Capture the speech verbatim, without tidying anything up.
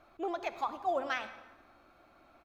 มึงมาเก็บของให้กูทำไม